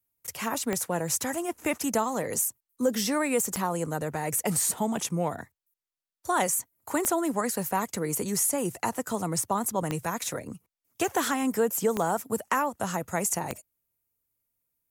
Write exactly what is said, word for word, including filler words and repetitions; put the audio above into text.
cashmere sweater starting at fifty dollars. Luxurious Italian leather bags, and so much more. Plus, Quince only works with factories that use safe, ethical, and responsible manufacturing. Get the high-end goods you'll love without the high price tag.